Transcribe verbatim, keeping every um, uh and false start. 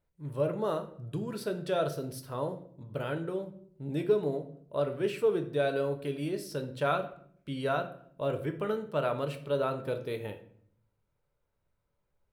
वर्मा दूरसंचार संस्थाओं, ब्रांडों, निगमों और विश्वविद्यालयों के लिए संचार, पीआर और विपणन परामर्श प्रदान करते हैं।